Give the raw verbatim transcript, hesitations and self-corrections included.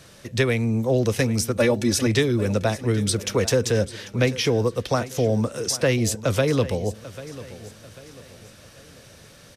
doing all the things that they obviously do in the back rooms of Twitter to make sure that the platform stays available.